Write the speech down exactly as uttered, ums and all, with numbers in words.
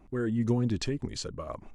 "Where are you going to take me?" said Bob.